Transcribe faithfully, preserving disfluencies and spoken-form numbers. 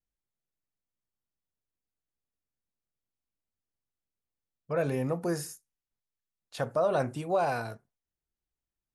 Órale, no, pues Chapado la Antigua,